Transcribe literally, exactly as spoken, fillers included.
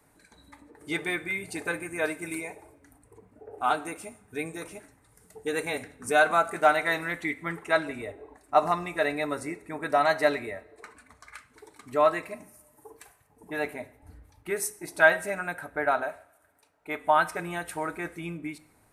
ये बेबी चित्र की तैयारी के लिए है। आँख देखें, रिंग देखें, ये देखें ज़हरबाद के दाने का इन्होंने ट्रीटमेंट क्या लिया है। अब हम नहीं करेंगे मज़ीद क्योंकि दाना जल गया है। जौ देखें, ये देखें किस स्टाइल से इन्होंने खप्पे डाला है कि पांच कनियाँ छोड़ के तीन बीच